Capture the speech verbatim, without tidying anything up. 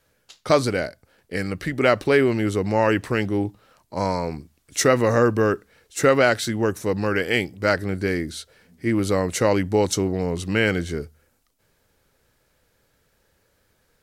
because of that. And the people that played with me was Amari Pringle, um, Trevor Herbert. Trevor actually worked for Murder Incorporated back in the days. He was um, Charlie Baltimore's manager.